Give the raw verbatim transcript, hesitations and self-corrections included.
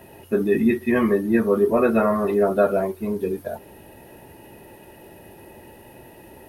قله‌ای تیم ملی والیبال زنان ایران در رنکینگ جدید است.